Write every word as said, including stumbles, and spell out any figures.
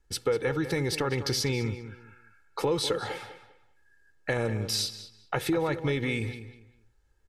but everything is starting to seem closer. And I feel like maybe